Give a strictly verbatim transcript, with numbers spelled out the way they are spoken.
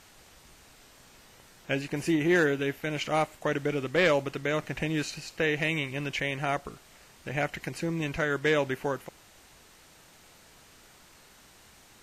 As you can see here, they finished off quite a bit of the bale, but the bale continues to stay hanging in the chain hopper. They have to consume the entire bale before it falls.